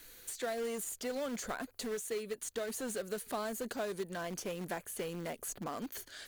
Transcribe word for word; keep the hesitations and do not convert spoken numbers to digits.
Australia is still on track to receive its doses of the Pfizer COVID nineteen vaccine next month.